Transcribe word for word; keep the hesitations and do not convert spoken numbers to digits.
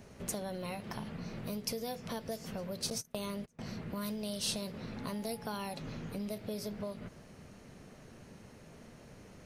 of America, and to the republic for which it stands, one nation, under God, indivisible,